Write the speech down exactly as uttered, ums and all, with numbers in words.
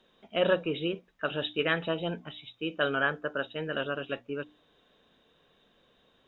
És requisit que els aspirants hagen assistit el noranta per cent de les hores lectives.